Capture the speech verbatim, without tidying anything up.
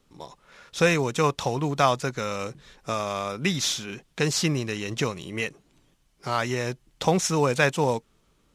么，所以我就投入到这个呃历史跟心灵的研究里面啊，也同时我也在做